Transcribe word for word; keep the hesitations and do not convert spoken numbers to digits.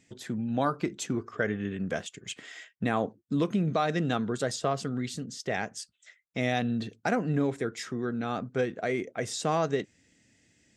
to market to accredited investors. Now, looking by the numbers, I saw some recent stats, and I don't know if they're true or not, but I, I saw that